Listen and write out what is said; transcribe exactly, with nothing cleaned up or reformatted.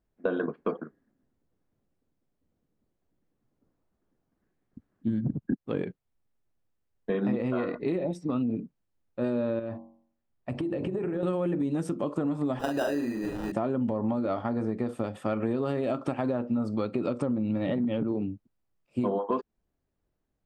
ده اللي مفتوح له. مم. طيب، هي هي انت ايه اصلا؟ آه اكيد اكيد الرياضه هو اللي بيناسب اكتر، مثلا لو حد عايز يتعلم برمجه او حاجه زي كده، ف- فالرياضه هي اكتر حاجه هتناسبه اكيد اكتر من من علم علوم. اكيد. هو بص